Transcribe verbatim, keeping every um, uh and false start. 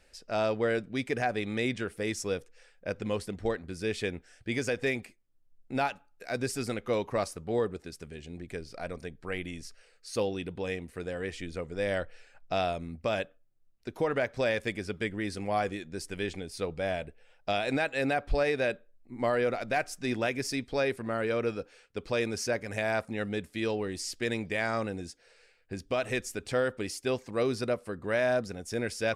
uh, where we could have a major facelift at the most important position, because I think not uh, this doesn't go across the board with this division, because I don't think Brady's solely to blame for their issues over there. Um, but the quarterback play, I think, is a big reason why the, this division is so bad. Uh, and that and that play that Mariota, that's the legacy play for Mariota, the, the play in the second half near midfield where he's spinning down and his his butt hits the turf, but he still throws it up for grabs and it's intercepted.